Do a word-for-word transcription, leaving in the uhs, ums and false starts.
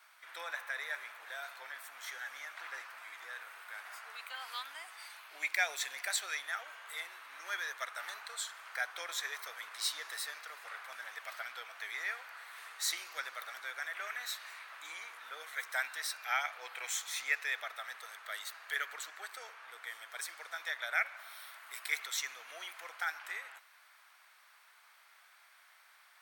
y todas las tareas vinculadas con el funcionamiento y la disponibilidad de los locales. ¿Ubicados dónde? Ubicados, en el caso de INAU, en nueve departamentos, catorce de estos veintisiete centros corresponden al departamento de Montevideo, cinco al departamento de Canelones y los restantes a otros siete departamentos del país. Pero por supuesto, lo que me parece importante aclarar es que esto, siendo muy importante,